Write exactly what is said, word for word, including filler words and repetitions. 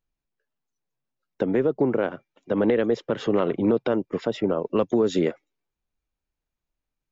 També va conrear, de manera més personal i no tant professional, la poesia.